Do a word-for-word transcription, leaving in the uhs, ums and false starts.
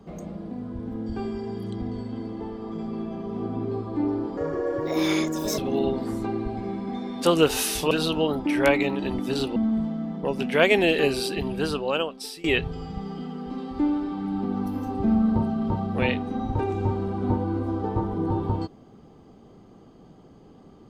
Visible. Until the visible and dragon invisible. Well, the dragon is invisible. I don't see it. Wait.